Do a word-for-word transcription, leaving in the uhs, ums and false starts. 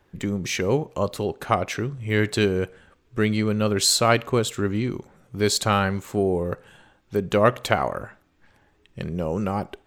Doom Show, Atul Katru, here to bring you another side quest review, this time for The Dark Tower. And no, not